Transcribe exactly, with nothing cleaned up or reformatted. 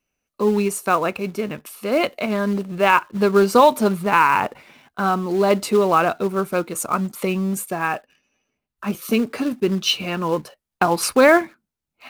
always felt like I didn't fit, and that the result of that um, led to a lot of overfocus on things that I think could have been channeled elsewhere.